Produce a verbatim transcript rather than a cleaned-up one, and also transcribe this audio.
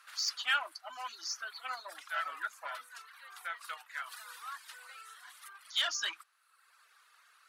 Just count. I'm on the steps. I don't know what's no, no, your fault. Steps don't count. Yes, they